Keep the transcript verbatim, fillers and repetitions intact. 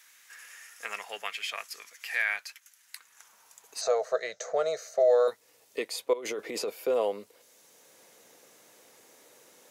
and then a whole bunch of shots of a cat. So for a twenty-four exposure piece of film,